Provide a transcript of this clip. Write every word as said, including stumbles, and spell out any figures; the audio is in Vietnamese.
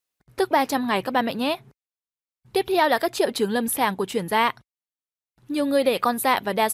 tức ba trăm ngày các ba mẹ nhé. Tiếp theo là các triệu chứng lâm sàng của chuyển dạ. Nhiều người đẻ con dạ và đa